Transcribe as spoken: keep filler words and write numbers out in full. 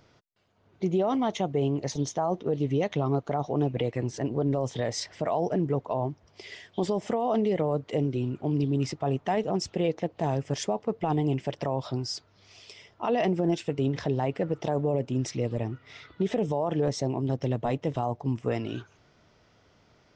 Die D A in Matjhabeng is ontsteld oor die weeklange kragonderbrekings in Oendalsrus, veral in blok A. Ons wil vra in die raad indien om die munisipaliteit aanspreeklik te hou vir swak beplanning en vertragings. Alle inwoners verdien gelyke betroubare dienslewering, nie verwaarlosing omdat hulle buite welkom woon nie.